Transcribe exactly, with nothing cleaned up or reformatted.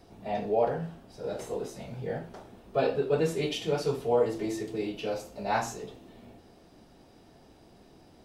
and water. So that's still the same here. But, th but this H two S O four is basically just an acid.